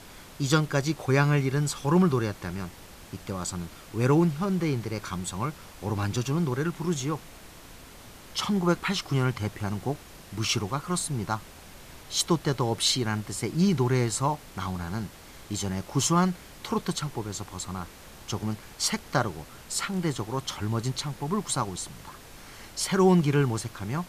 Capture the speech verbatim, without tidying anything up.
이전까지 고향을 잃은 서름을 노래했다면 이때 와서는 외로운 현대인들의 감성을 어루만져주는 노래를 부르지요. 천구백팔십구 년을 대표하는 곡 무시로가 그렇습니다. 시도 때도 없이 라는 뜻의 이 노래에서 나오나는 이전의 구수한 트로트 창법에서 벗어나 조금은 색다르고 상대적으로 젊어진 창법을 구사하고 있습니다. 새로운 길을 모색하며